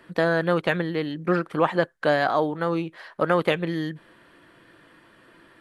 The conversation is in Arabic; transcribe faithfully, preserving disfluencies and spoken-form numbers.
انت ناوي تعمل البروجكت لوحدك، آه، او ناوي او ناوي تعمل